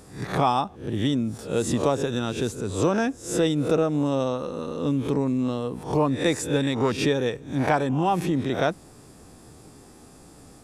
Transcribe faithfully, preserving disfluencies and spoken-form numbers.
ca, fiind situația din aceste zone, să intrăm într-un context de negociere în care nu am fi implicat,